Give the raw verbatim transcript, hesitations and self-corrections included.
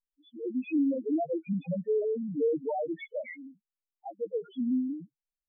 This may be seen as another contemporary worldwide expression of the virtue